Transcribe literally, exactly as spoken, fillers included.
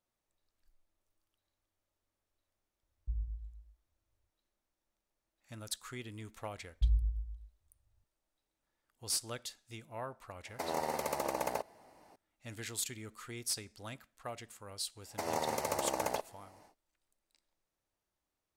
And let's create a new project. We'll select the R project, and Visual Studio creates a blank project for us with an empty R script file.